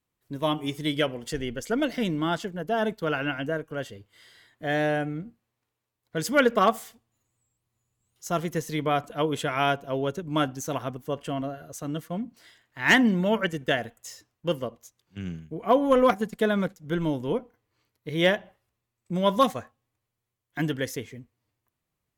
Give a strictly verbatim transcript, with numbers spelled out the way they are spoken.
نظام إي ثري قبل كذي، بس لما الحين ما شفنا دايركت ولا اعلان عن دايركت ولا شيء. فالاسبوع اللي طاف صار في تسريبات او اشاعات او ما ادري صراحه بالضبط شلون اصنفهم عن موعد الدايركت بالضبط. مم. واول واحده تكلمت بالموضوع هي موظفه عند بلاي ستيشن